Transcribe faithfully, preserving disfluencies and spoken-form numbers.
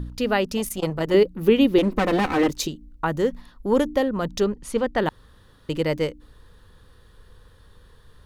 Conjunctivitis என்பது விழி வெண்படல அழற்சி, அது உறுத்தல் மற்றும் சிவத்தல் ஆகிறது.